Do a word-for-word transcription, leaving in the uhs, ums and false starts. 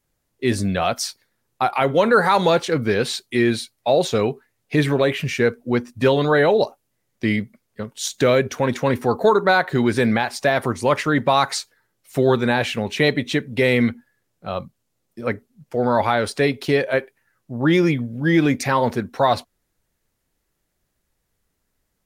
is nuts. I, I wonder how much of this is also his relationship with Dylan Raiola, the you know, stud twenty twenty-four quarterback who was in Matt Stafford's luxury box for the national championship game, uh, like former Ohio State kid, a really, really talented prospect.